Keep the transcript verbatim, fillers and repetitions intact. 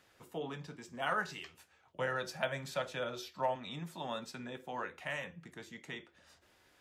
fall into this narrative where it's having such a strong influence, and therefore it can, because you keep